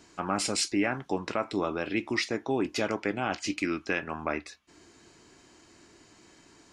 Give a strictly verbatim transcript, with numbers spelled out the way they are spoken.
Hamazazpian kontratua berrikusteko itxaropena atxiki dute nonbait.